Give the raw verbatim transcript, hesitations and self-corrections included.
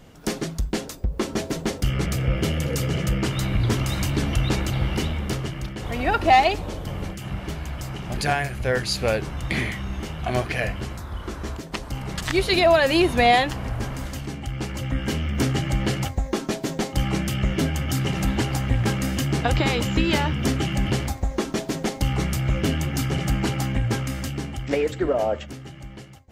Are you okay? I'm dying of thirst, but I'm okay. You should get one of these, man. Okay, see ya. May's Garage.